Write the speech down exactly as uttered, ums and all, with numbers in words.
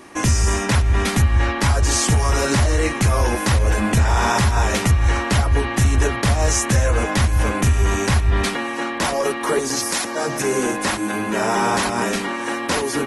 I just wanna let it go for the night. That would be the best therapy for me. All the crazy stuff I did tonight.